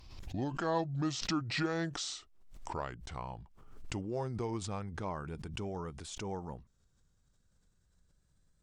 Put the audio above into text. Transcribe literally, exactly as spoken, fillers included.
"Look out, Mister Jenks!" cried Tom, to warn those on guard at the door of the storeroom.